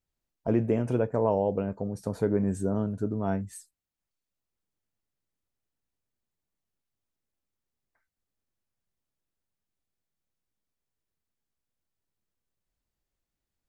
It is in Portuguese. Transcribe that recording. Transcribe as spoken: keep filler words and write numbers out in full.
ali dentro daquela obra, né? Como estão se organizando e tudo mais.